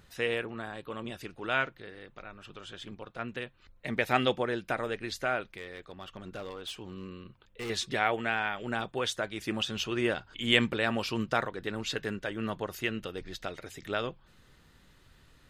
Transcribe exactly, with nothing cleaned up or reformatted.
hacer una economía circular, que para nosotros es importante, empezando por el tarro de cristal, que como has comentado es un es ya una, una apuesta que hicimos en su día, y empleamos un tarro que tiene un setenta y uno por ciento de cristal reciclado.